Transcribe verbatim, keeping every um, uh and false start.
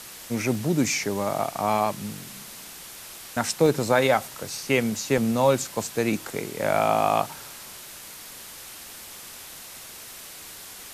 уже будущего. А на что это заявка? семь ноль с Коста-Рикой.